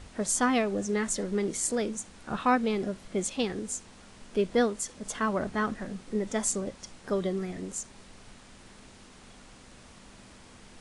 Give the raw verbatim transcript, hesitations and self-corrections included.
Her sire was master of many slaves, a hard man of his hands. They built a tower about her in the desolate golden lands.